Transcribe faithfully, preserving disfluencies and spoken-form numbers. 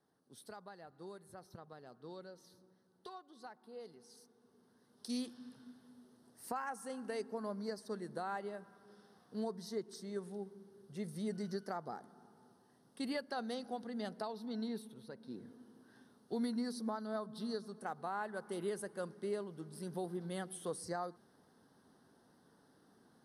os trabalhadores, as trabalhadoras, todos aqueles que fazem da economia solidária um objetivo de vida e de trabalho. Queria também cumprimentar os ministros aqui, o ministro Manoel Dias do Trabalho, a Tereza Campelo do Desenvolvimento Social.